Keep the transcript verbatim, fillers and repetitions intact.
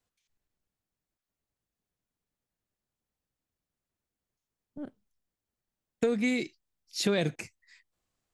Tuki Schwerk.